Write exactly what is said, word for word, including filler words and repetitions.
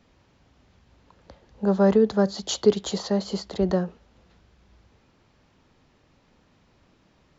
говорю двадцать четыре часа сестре да